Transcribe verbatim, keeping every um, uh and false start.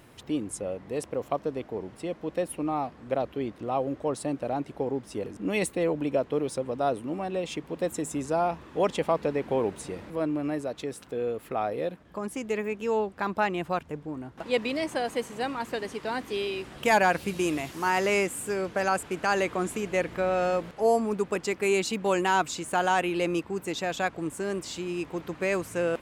știință despre o faptă de corupție, puteți suna gratuit la un call center anticorupție. Nu este obligatoriu să vă dați numele și puteți sesiza orice faptă de corupție. Vă înmânez acest flyer. Consider că e o campanie foarte bună. E bine să sesizăm astfel de situații? Chiar ar fi bine, mai ales pe la spitale. Consider că omul, după ce că e și bolnav și salariile micuțe și așa cum sunt și cu tupeu, să